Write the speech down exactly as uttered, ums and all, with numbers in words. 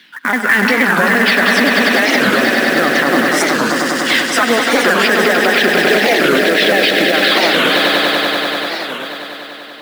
از انجام شخصی یا توانستم سواد خودم شده در بخش دیگه رو داشتش که در خواهد